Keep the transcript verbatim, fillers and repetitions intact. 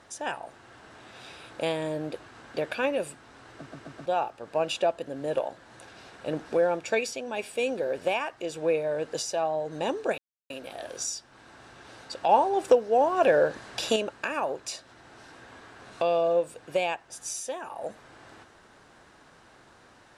cell. And they're kind of up or bunched up in the middle. And where I'm tracing my finger, that is where the cell membrane is. So all of the water came out of that cell